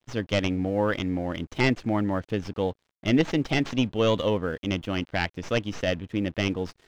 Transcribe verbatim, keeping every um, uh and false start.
are getting more and more intense, more and more physical, and this intensity boiled over in a joint practice, like you said, between the Bengals